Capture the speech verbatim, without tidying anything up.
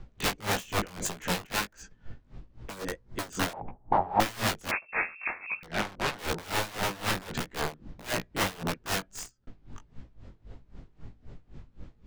deep on some train tracks, but it's like, it's like I don't know how long to go back, you know, like that's